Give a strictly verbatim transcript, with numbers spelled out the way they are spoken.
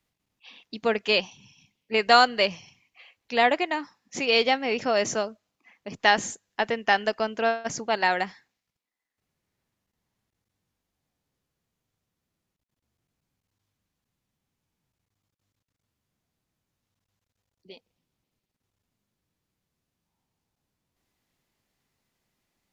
¿Y por qué? ¿De dónde? Claro que no. Si ella me dijo eso, estás atentando contra su palabra. Bien.